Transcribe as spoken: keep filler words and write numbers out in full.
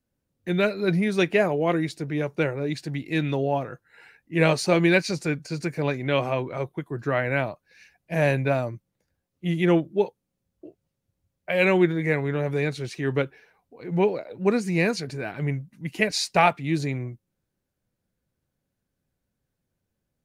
And that, then he was like, yeah, water used to be up there. That used to be in the water. You know, so I mean, that's just to just to kind of let you know how, how quick we're drying out. And um, you, you know what? I know we again we don't have the answers here, but what what is the answer to that? I mean, we can't stop using